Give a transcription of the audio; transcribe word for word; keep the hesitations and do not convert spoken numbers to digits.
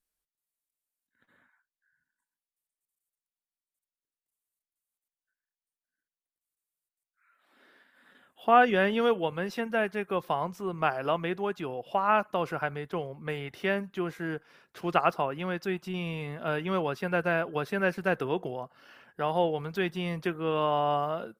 花园，因为我们现在这个房子买了没多久，花倒是还没种，每天就是除杂草。因为最近，呃，因为我现在在，我现在是在德国，然后我们最近这个